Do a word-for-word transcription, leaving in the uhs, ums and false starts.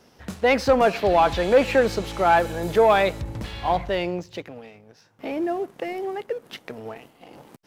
Thanks so much for watching. Make sure to subscribe and enjoy all things chicken wings. Ain't no thing like a chicken wing.